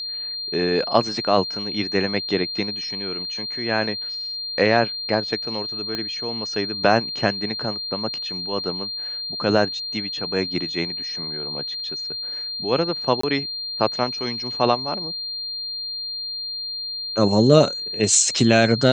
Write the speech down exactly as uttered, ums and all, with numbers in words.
Eee, azıcık altını irdelemek gerektiğini düşünüyorum. Çünkü yani eğer gerçekten ortada böyle bir şey olmasaydı ben kendini kanıtlamak için bu adamın bu kadar ciddi bir çabaya gireceğini düşünmüyorum açıkçası. Bu arada favori satranç oyuncun falan var mı? Ya valla eskilerde